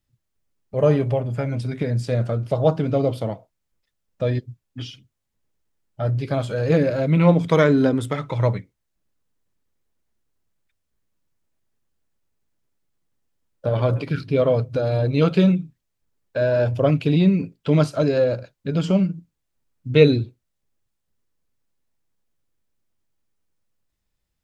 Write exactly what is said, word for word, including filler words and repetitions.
قريب برضه فاهم، من صديق الانسان، فاتلخبطت من ده وده بصراحه. طيب مش هديك انا سؤال، إيه مين هو مخترع المصباح الكهربي؟ طب هديك اختيارات، آه، نيوتن، آه، فرانكلين، توماس أد- آه، اديسون، بيل.